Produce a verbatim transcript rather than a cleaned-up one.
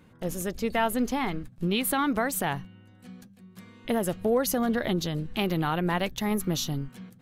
This is a two thousand ten Nissan Versa. It has a four-cylinder engine and an automatic transmission.